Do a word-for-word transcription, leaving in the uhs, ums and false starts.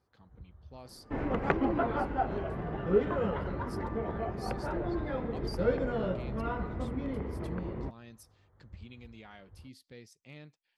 Company Plus. Clients competing in the IoT space, and